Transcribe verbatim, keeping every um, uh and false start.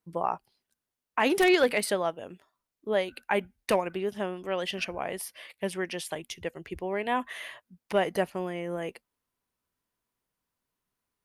blah. I can tell you, like, I still love him. Like, I don't want to be with him relationship-wise, because we're just, like, two different people right now. But definitely, like,